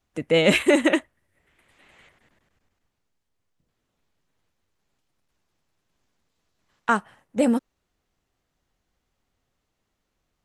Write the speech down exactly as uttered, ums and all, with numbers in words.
ててあ、でも